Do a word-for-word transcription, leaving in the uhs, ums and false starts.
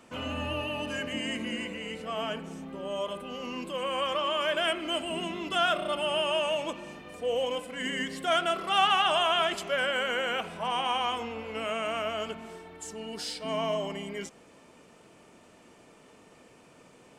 Dort unter einem Wunderbaum von Früchten reich behangen, zu schauen in